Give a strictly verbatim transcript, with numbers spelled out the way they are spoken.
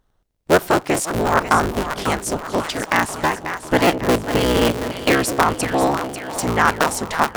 We're focused more on the cancel culture aspect, but it would be irresponsible to not also talk